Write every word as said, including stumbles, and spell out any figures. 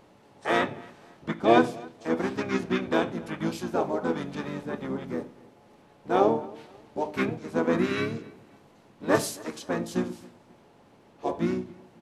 And because everything is being done, it reduces the amount of injuries that you will get. Now, walking is a very less expensive hobby